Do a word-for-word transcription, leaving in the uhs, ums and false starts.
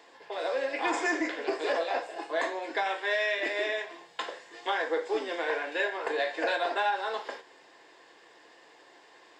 Ven un café. Madre, pues puña, me agrandé, madre. Ya que se agrandaba, ¿no?